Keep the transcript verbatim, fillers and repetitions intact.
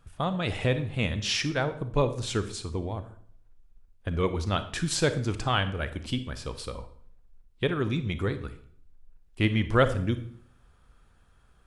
I found my head and hands shoot out above the surface of the water. And though it was not two seconds of time that I could keep myself so, yet it relieved me greatly, gave me breath and new